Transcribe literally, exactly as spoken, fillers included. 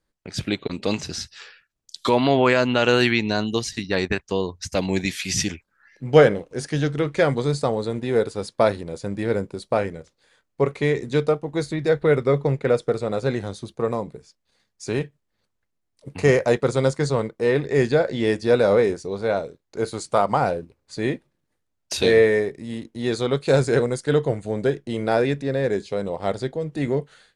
Me explico. Entonces, ¿cómo voy a andar adivinando si ya hay de todo? Está muy difícil. Bueno, es que yo creo que ambos estamos en diversas páginas, en diferentes páginas, porque yo tampoco estoy de acuerdo con que las personas elijan sus pronombres, ¿sí? Ujú. Que hay personas que son él, ella y ella a la vez, o sea, eso está mal, ¿sí? Sí, Eh, y, y eso lo que hace a uno es que lo confunde y nadie tiene derecho a enojarse contigo